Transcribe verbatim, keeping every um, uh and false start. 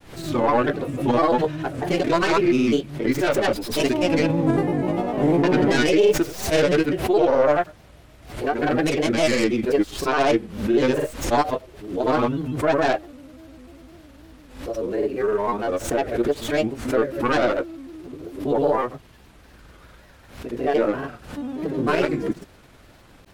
Sort of full. I think ninety is seventy-four. We're going to make an A to slide this up one fret. So that you're on the second string, third fret, four. Together.